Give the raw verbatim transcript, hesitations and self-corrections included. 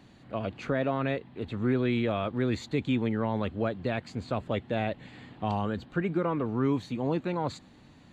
uh, tread on it. It's really, uh, really sticky when you're on like wet decks and stuff like that. Um, it's pretty good on the roofs. The only thing I'll